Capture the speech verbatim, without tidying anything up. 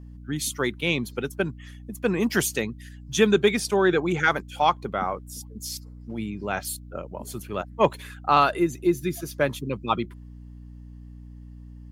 three straight games, but it's been it's been interesting. Jim, the biggest story that we haven't talked about since we last uh, well since we last spoke uh, is is the suspension of Bobby.